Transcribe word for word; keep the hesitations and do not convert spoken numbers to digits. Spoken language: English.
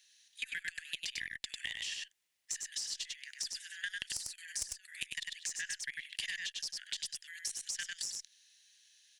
You are going into your doonish, says Missus Jenkins with an amount of soreness and grating that exasperated Cash as much as the words themselves.